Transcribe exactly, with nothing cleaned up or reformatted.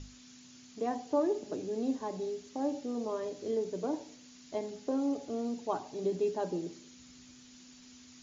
There are stories about Yuni Hadi, Choy Su Moi Elizabeth, and Png Eng Huat in the database.